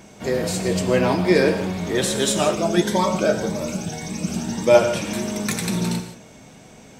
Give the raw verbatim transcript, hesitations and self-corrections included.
It's, it's when I'm good, it's, it's not going to be clumped up enough. But